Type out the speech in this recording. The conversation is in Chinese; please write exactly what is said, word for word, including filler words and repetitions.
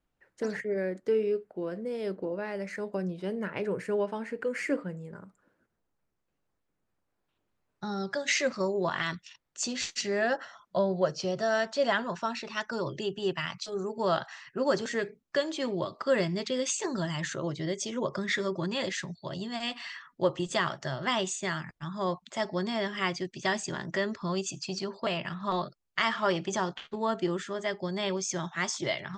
就是对于国内国外的生活，你觉得哪一种生活方式更适合你呢？嗯，更适合我啊。其实，呃，我觉得这两种方式它各有利弊吧。就如果如果就是根据我个人的这个性格来说，我觉得其实我更适合国内的生活，因为我比较的外向，然后在国内的话就比较喜欢跟朋友一起聚聚会，然后爱好也比较多。比如说在国内，我喜欢滑雪，然后